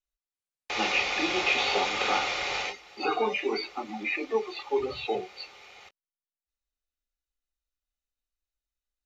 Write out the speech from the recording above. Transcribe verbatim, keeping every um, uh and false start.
На четыре часа утра. Закончилось оно еще до восхода солнца.